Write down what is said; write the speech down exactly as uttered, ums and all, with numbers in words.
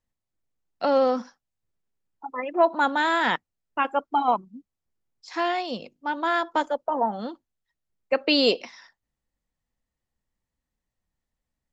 เออเอาไว้พวกมาม่าปลากระป๋องใช่มาม่าปลากระป๋องกะปิ